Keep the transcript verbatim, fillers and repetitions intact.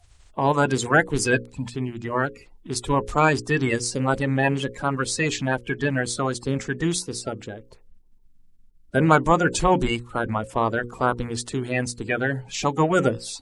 All that is requisite, continued Yorick, is to apprise Didius and let him manage a conversation after dinner so as to introduce the subject. Then my brother Toby, cried my father, clapping his two hands together, shall go with us.